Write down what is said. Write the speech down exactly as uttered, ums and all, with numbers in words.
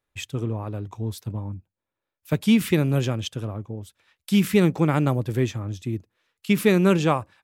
يشتغلوا على الجولز تبعهم. فكيف فينا نرجع نشتغل على الجولز؟ كيف فينا نكون عندنا موتيفيشن عن جديد؟ كيف فينا نرجع